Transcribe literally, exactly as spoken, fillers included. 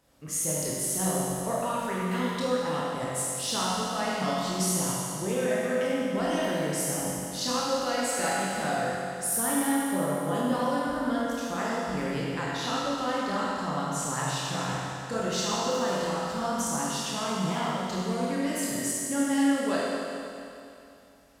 Extended sell, or offering outdoor outlets, Shopify helps you sell wherever and whatever you're selling. Shopify's got you covered. Sign up for a one dollar per month trial period at shopify.com slash try. Go to shopify.com slash try now to grow your business, no matter what